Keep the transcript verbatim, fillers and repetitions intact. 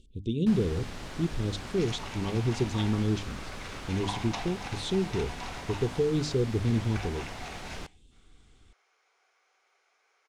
At the end of it, he passed first in all his examinations, and his report was so good that the fairy said to him happily,